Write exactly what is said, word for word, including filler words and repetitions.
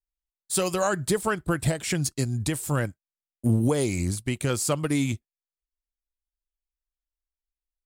So there are different protections in different ways because somebody